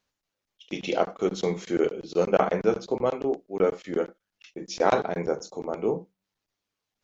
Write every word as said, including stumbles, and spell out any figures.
Steht die Abkürzung für Sondereinsatzkommando oder für Spezialeinsatzkommando?